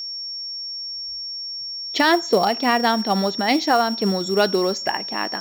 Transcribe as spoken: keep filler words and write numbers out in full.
چند سوال کردم تا مطمئن شوم که موضوع را درست درک کردم.